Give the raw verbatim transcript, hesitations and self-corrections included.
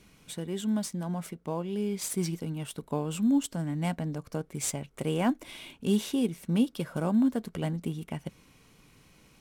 Σορίζουμε στην όμορφη πόλη στις γειτονιές του κόσμου, στο εννιακόσια πενήντα οκτώ της αρ τρία, ήχοι, ρυθμοί και χρώματα του πλανήτη Γη κάθε